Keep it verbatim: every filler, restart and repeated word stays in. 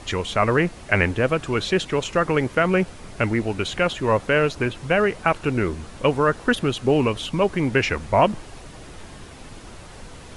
your salary and endeavor to assist your struggling family, and we will discuss your affairs this very afternoon over a Christmas bowl of smoking bishop, Bob.